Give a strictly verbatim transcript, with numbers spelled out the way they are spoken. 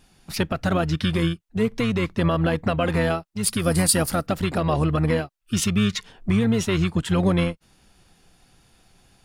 से पत्थरबाजी की गई। देखते ही देखते मामला इतना बढ़ गया जिसकी वजह से अफरा तफरी का माहौल बन गया। इसी बीच भीड़ में से ही कुछ लोगों ने